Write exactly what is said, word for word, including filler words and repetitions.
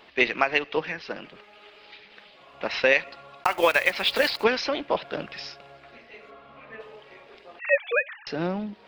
Veja, mas aí eu estou rezando. Tá certo? Agora, essas três coisas são importantes. São